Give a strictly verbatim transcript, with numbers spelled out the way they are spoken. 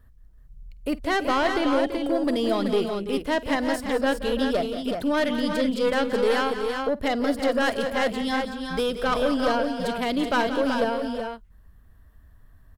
इत्थै बाह्र दे लोक घूमने ई औंदे इत्थै फैमस जगह केह्ड़ी ऐ इत्थुआं रिलीजन जेह्ड़ा कदेआ ओह् फैमस जगह इत्थै जि'यां देवका होई आ जखैनी पार्क होई आ